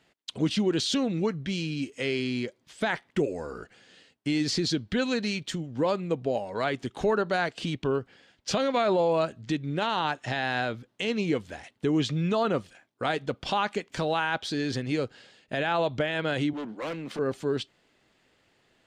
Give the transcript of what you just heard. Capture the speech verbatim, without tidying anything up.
which you would assume would be a factor, is his ability to run the ball, right? The quarterback keeper. Tagovailoa did not have any of that. There was none of that, right? The pocket collapses, and he'll at Alabama, he would run for a first